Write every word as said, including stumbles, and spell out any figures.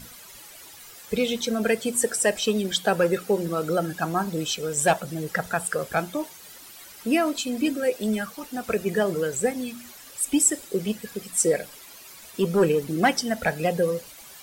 Прежде чем обратиться к сообщениям штаба Верховного Главнокомандующего Западного и Кавказского фронтов, я очень бегло и неохотно пробегал глазами список убитых офицеров и более внимательно проглядывал